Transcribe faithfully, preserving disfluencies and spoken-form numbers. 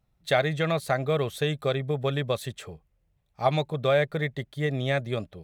ଚାରିଜଣ ସାଙ୍ଗ ରୋଷେଇ କରିବୁ ବୋଲି ବସିଛୁ, ଆମକୁ ଦୟାକରି ଟିକିଏ ନିଆଁ ଦିଅନ୍ତୁ ।